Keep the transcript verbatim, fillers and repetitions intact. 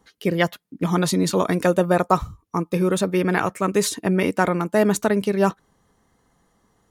kirjat Johanna Sinisalo Enkelten verta, Antti Hyyrysen Viimeinen Atlantis, Emmi Itärannan Teemestarin kirja.